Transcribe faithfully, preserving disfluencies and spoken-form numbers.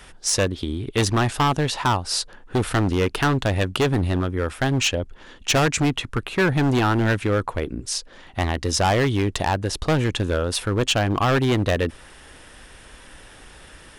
said he, is my father's house, who from the account I have given him of your friendship, charged me to procure him the honour of your acquaintance, and I desire you to add this pleasure to those for which I am already indebted.